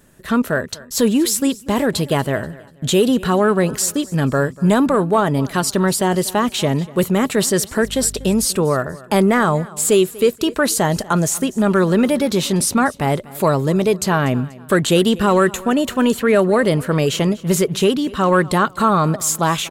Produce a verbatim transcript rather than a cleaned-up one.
Comfort, so you sleep better together. J D Power ranks Sleep Number number one in customer satisfaction with mattresses purchased in-store. And now, save fifty percent on the Sleep Number Limited Edition Smart Bed for a limited time. For J D Power twenty twenty-three award information, visit j d power dot com slash